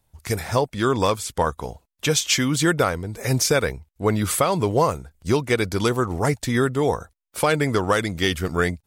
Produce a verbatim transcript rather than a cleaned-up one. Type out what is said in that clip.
can help your love sparkle. Just choose your diamond and setting. When you've found the one, you'll get it delivered right to your door. Finding the right engagement ring